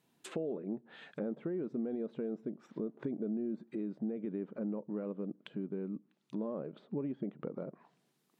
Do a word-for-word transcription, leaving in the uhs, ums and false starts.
falling, and three is that many Australians think, think the news is negative and not relevant to their lives. What do you think about that?